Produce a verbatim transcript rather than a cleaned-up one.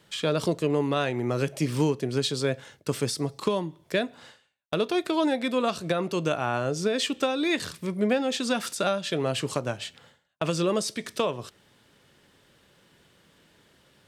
שאנחנו קוראים לו מים, עם הרטיבות, עם זה שזה תופס מקום, כן? על אותו עיקרון יגידו לך גם תודעה, זה איזשהו תהליך, וממנו יש איזו הפצעה של משהו חדש. אבל זה לא מספיק טוב.